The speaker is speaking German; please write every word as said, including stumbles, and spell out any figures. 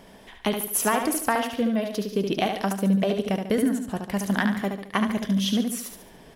Als zweites Beispiel möchte ich dir die Ad aus dem Baby Gut Business Podcast von Ann-Kathrin Schmitz